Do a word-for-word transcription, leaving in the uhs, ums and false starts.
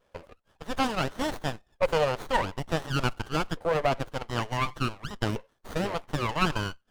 If you're talking about Houston, that's a little story because you have the drafted quarterback that's going to be a long-term rebate. Same with Carolina.